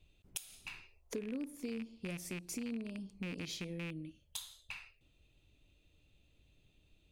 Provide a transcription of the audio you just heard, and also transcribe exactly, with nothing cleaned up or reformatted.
Thuluthi ya sitini ni ishirini.